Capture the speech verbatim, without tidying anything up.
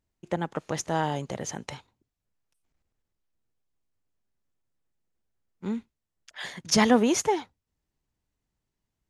una propuesta interesante. ¿Mm? ¿Ya lo viste?